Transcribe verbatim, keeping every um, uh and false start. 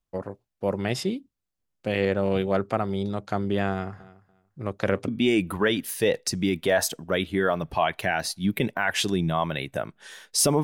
por, por Messi, pero igual para mí no cambia lo que representa. Be a great fit to be a guest right here on the podcast. You can actually nominate them. Some of